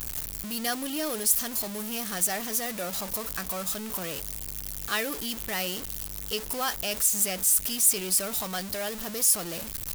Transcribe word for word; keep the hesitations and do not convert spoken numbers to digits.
বিনামূলীয়া অনুষ্ঠানসমূহে হাজাৰ হাজাৰ দৰ্শকক আকৰ্ষণ কৰে আৰু ই প্ৰায়ে একুৱা এক্স জেট স্কি ছিৰিজৰ সমান্তৰালভাৱে চলে।